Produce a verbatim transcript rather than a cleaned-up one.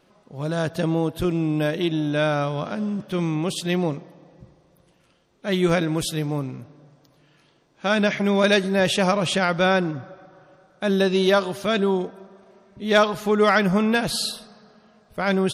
ولا تموتن إلا وأنتم مسلمون. أيها المسلمون، ها نحن ولجنا شهر شعبان الذي يغفل يغفل عنه الناس، فعن